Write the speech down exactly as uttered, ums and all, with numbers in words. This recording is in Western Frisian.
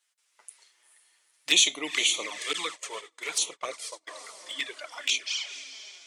Dizze groep is ferantwurdlik foar it grutste part fan de geweldierige aksjes.